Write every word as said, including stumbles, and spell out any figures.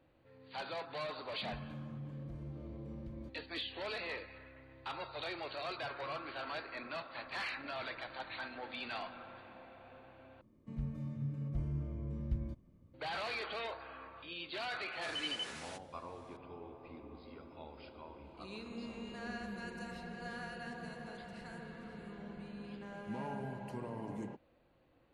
فضا باز باشد. اسمش صلحه، اما خدای متعال در قرآن می‌فرماید انا فتحنا لک فتحا مبینا. برای تو ایجاد کردیم، ما برای تو پیروزی آشکاری انا فتحنا لک فتحا مبینا. ما تو را